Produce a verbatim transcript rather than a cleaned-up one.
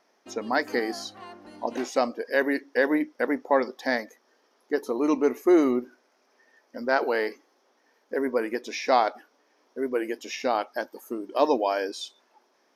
So in my case, I'll do some to every every every part of the tank gets a little bit of food, and that way everybody gets a shot. Everybody gets a shot at the food. Otherwise,